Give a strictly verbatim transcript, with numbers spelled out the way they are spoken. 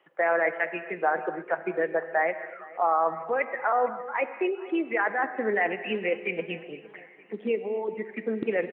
लगता है और आयशा के किरदार को भी काफी डर लगता है, बट आई थिंक कि ज्यादा सिमिलैरिटीज वैसे नहीं थी क्योंकि वो जिस किस्म की लड़की